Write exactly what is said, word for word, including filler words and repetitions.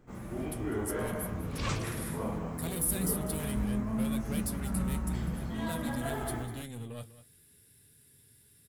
Hello, thanks for joining, man. Brother, great to reconnect. Lovely to know what you were doing in the life.